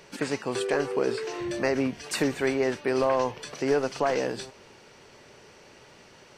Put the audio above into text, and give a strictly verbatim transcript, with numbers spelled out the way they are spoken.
Physical strength was maybe two, three years below the other players.